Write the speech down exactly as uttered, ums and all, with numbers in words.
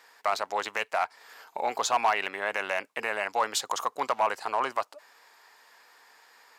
päänsä voisi vetää. Onko sama ilmiö edelleen, edelleen voimissa, koska kuntavaalithan olivat